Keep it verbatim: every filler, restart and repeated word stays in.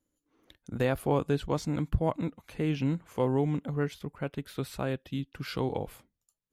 Therefore this was an important occasion for Roman aristocratic society to show off.